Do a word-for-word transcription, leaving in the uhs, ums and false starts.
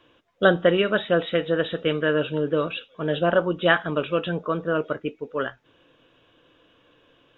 L'anterior va ser el setze de setembre de dos mil dos, on es va rebutjar amb els vots en contra del Partit Popular.